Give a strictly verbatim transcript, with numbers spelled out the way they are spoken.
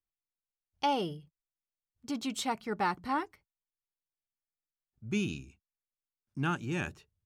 A. Did you check your backpack? B. Not yet.